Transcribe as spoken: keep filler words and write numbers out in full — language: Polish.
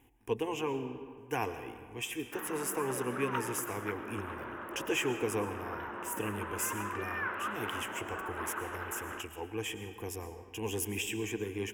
podążał dalej. Właściwie to, co zostało zrobione, zostawiał innym. Czy to się ukazało na stronie bez singla, czy na jakiejś przypadkowej składance, czy w ogóle się nie ukazało, czy może zmieściło się do jakiegoś